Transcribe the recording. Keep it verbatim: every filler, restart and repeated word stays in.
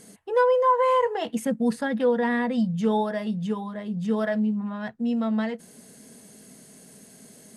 y no vino a verme. Y se puso a llorar y llora y llora y llora. Mi mamá, mi mamá le